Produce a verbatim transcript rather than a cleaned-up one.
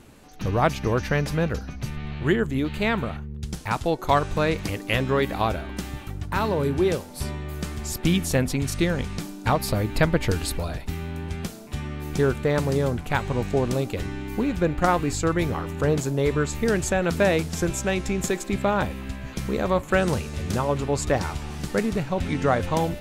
garage door transmitter, rear view camera, Apple CarPlay and Android Auto, alloy wheels, speed sensing steering, outside temperature display. Here at family-owned Capital Ford Lincoln, we've been proudly serving our friends and neighbors here in Santa Fe since nineteen sixty-five. We have a friendly and knowledgeable staff ready to help you drive home